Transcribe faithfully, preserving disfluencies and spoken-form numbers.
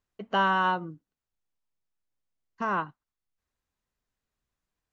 ตามค่ะ